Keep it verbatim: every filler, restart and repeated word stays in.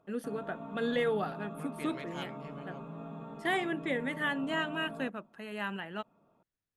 รู้สึกว่าแบบมันเร็วอ่ะแบบฟึบมันเปลี่ยนไม่ทันฟึบอย่างเงี้ยแบบใช่มันเปลี่ยนไม่ทันยากมากเคยแบบพยายามหลายรอบ